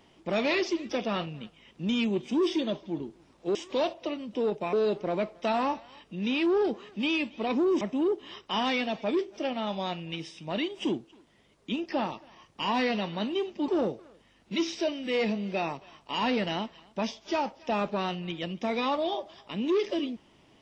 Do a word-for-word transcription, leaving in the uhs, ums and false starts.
ప్రవేశించటాన్ని నీవు చూసినప్పుడు ఓ స్తోత్రంతో ఓ ప్రవక్త, నీవు నీ ప్రభు అటు ఆయన పవిత్ర నామాన్ని స్మరించు, ఇంకా ఆయన మన్నింపుకో. నిస్సందేహంగా ఆయన పశ్చాత్తాపాన్ని ఎంతగానో అంగీకరించు.